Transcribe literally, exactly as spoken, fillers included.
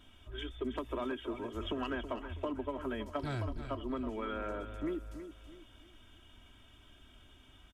جوست نفسر علاش شنو معناها قمح طلبوا قمح حلايم قمح نخرجوا منه سميد